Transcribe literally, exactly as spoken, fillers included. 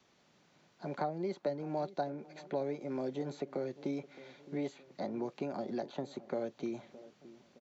I'm currently spending more time exploring emerging security risks and working on election security.